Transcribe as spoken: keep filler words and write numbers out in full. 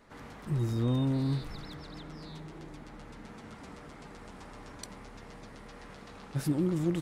So. Das ist ein ungewohntes